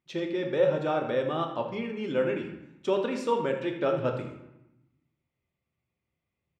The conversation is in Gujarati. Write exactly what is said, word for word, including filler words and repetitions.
છે કે બે હજાર બેમાં અફીણની લણણી ચોત્રીસો મેટ્રિક ટન હતી.